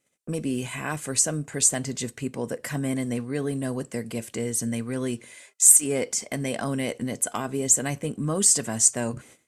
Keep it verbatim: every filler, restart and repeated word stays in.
maybe half or some percentage of people that come in and they really know what their gift is and they really see it and they own it and it's obvious. And I think most of us, though,